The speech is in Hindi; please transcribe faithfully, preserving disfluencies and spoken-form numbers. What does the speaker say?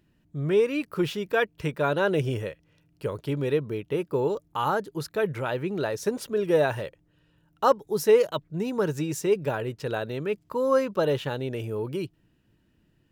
मेरी खुशी का ठिकाना नहीं है क्योंकि मेरे बेटे को आज उसका ड्राइविंग लाइसेंस मिल गया है। अब उसे अपनी मर्जी से गाड़ी चलाने में कोई परेशानी नहीं होगी।